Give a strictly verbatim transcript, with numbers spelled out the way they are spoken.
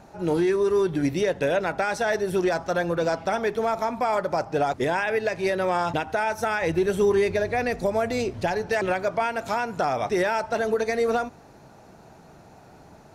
නොයවරු විදියට නටාෂා එදිරිසූරිය අත්අඩංගුවට ගත්තාම එතුමා කම්පාවට පත් වෙලා. එයා ඇවිල්ලා කියනවා නටාෂා එදිරිසූරිය කියලා කියන්නේ කොමඩි චරිතයක් රඟපාන කාන්තාවක්. එයා අත්අඩංගුවට ගැනීම